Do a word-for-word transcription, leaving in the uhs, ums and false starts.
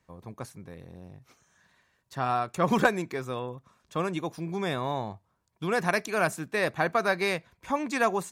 어, 돈가스인데. 자, 겨울아님께서 저는 이거 궁금해요. 눈에 다래끼가 났을 때 발바닥에 평지라고